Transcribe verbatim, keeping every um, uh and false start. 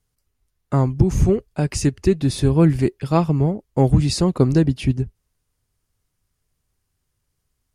Un bouffon acceptait de se relever rarement en rougissant comme d'habitude.